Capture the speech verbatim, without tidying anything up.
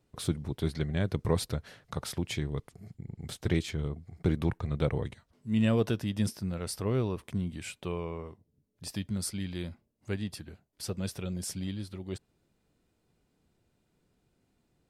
судьбу. То есть для меня это просто как случай вот встречи придурка на дороге. Меня вот это единственное расстроило в книге, что действительно слили водителя. С одной стороны слили, с другой стороны...